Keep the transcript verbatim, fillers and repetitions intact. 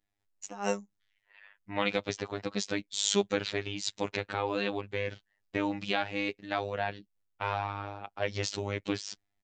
Chao. Mónica, pues te cuento que estoy súper feliz porque acabo de volver de un viaje laboral. A, ahí estuve pues